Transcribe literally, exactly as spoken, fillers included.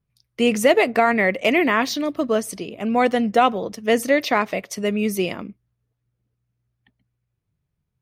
The exhibit garnered international publicity and more than doubled visitor traffic to the museum.